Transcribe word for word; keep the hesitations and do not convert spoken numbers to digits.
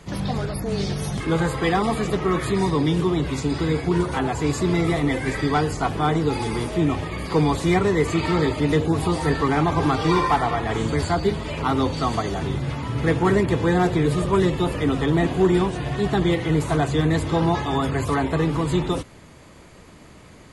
Como los niños. Los esperamos este próximo domingo veinticinco de julio a las seis y media en el Festival Safari dos mil veintiuno, como cierre de ciclo del fin de cursos del programa formativo para bailarín versátil Adopta un Bailarín. Recuerden que pueden adquirir sus boletos en Hotel Mercurio y también en instalaciones como o el Restaurante Rinconcito.